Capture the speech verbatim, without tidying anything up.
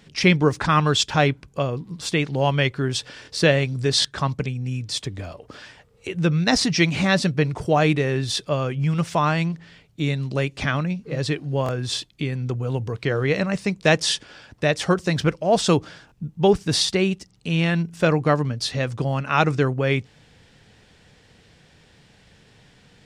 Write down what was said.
Chamber of Commerce type uh, state lawmakers saying this company needs to go. The messaging hasn't been quite as uh, unifying in Lake County as it was in the Willowbrook area, and I think that's that's hurt things. But also, both the state and federal governments have gone out of their way